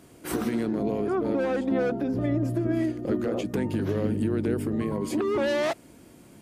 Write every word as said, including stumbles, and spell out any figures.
For being in my love. You have no idea what this means to me. I've got you. Thank you, bro. You were there for me. I was here.